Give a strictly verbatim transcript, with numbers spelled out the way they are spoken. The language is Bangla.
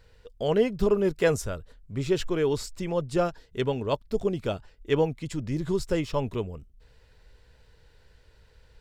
অনেক ধরনের ক্যান্সার, বিশেষ করে অস্থিমজ্জা এবং রক্তকণিকা এবং কিছু দীর্ঘস্থায়ী সংক্রমণ।